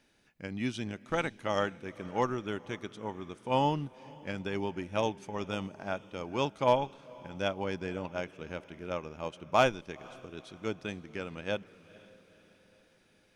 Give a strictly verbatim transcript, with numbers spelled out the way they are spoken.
And using a credit card, they can order their tickets over the phone, and they will be held for them at uh, will call, and that way they don't actually have to get out of the house to buy the tickets, but it's a good thing to get them ahead.